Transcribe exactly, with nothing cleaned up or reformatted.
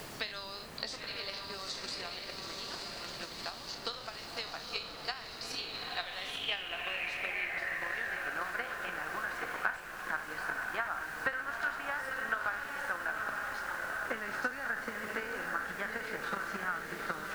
Pero es un privilegio exclusivamente femenino, nos preguntamos. Todo parece o parecía indicar. Sí, la verdad es que a lo largo de la historia hay testimonios de que el hombre en algunas épocas también se maquillaba. Pero en nuestros días no parece que sea una vez. En la historia reciente el maquillaje se asocia a ámbitos